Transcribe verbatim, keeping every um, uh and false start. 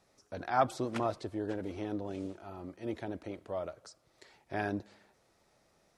an absolute must if you're going to be handling um, any kind of paint products. And